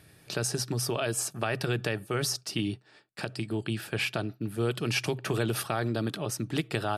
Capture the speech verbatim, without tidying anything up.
Klassismus so als weitere Diversity-Kategorie verstanden wird und strukturelle Fragen damit aus dem Blick geraten.